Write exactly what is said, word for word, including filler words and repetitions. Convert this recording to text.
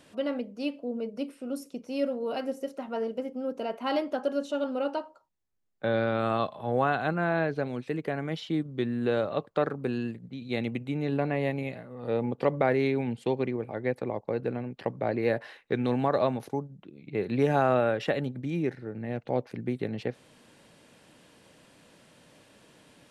ربنا مديك ومديك فلوس كتير وقادر تفتح بدل البيت اتنين وتلاتة، هل انت ترضى تشغل مراتك؟ أه هو انا زي ما قلت لك انا ماشي بالاكتر بال يعني بالدين اللي انا يعني آه، متربى عليه ومن صغري، والحاجات العقائد اللي انا متربى عليها انه المرأة مفروض ليها شأن كبير ان هي بتقعد في البيت. يعني شايف